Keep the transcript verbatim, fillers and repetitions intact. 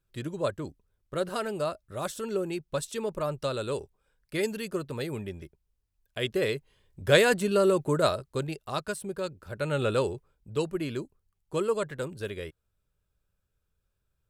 తిరుగుబాటు ప్రధానంగా రాష్ట్రంలోని పశ్చిమ ప్రాంతాలలో కేంద్రీకృతమై ఉండింది, అయితే గయా జిల్లాలో కూడా కొన్ని ఆకస్మిక ఘటనలలో దోపిడీలు, కొల్లగొట్టటం జరిగాయి.